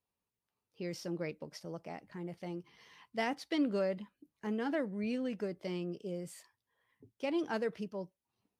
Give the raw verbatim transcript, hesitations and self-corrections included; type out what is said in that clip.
here's some great books to look at kind of thing. That's been good. Another really good thing is getting other people